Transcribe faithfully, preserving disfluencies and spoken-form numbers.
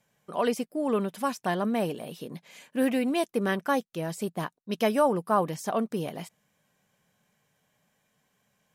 olisi kuulunut vastailla meileihin. Ryhdyin miettimään kaikkea sitä, mikä joulukaudessa on pielessä.